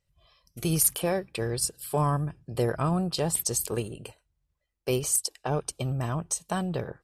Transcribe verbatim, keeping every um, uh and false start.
These characters form their own Justice League, based out in Mount Thunder.